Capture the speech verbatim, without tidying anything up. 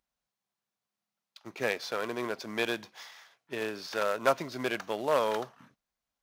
Okay, so anything that's emitted is, uh, nothing's emitted below